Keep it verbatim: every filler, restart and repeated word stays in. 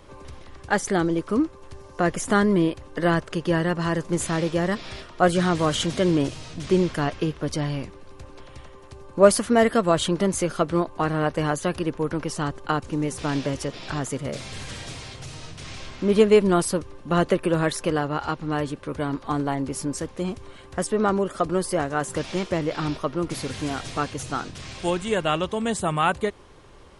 अस्सलाम वालेकुम। पाकिस्तान में रात के ग्यारह, भारत में साढ़े ग्यारह और यहाँ वाशिंगटन में दिन का एक बजा है। वॉइस ऑफ अमेरिका वाशिंगटन से खबरों और हालात हादसा की रिपोर्टों के साथ आपकी मेजबान बहजत हाजिर है। मीडियम वेव नौ सौ बहत्तर किलो हर्ट्ज के अलावा आप हमारे ये प्रोग्राम ऑनलाइन भी सुन सकते हैं। हस्बे मामूल खबरों से आगाज करते हैं। पहले अहम खबरों की सुर्खियां। पाकिस्तान फौजी अदालतों में समाअत के